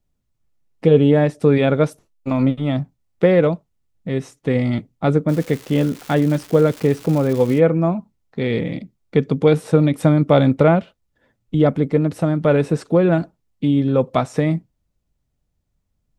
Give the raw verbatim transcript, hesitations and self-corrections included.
Quería estudiar gastronomía, pero este, haz de cuenta que aquí el- hay una escuela que es como de gobierno, que, que tú puedes hacer un examen para entrar y apliqué un examen para esa escuela y lo pasé.